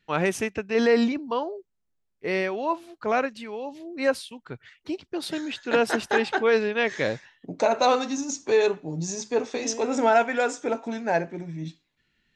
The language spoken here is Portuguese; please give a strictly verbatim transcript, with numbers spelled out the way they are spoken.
A receita dele é limão, é ovo, clara de ovo e açúcar. Quem que pensou em misturar essas três coisas, né, cara? O cara tava no desespero, pô. O desespero fez coisas É. maravilhosas pela culinária, pelo vídeo.